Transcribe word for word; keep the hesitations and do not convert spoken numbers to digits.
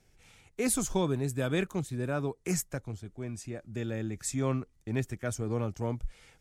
Esos jóvenes, de haber considerado esta consecuencia de la elección, en este caso de Donald Trump,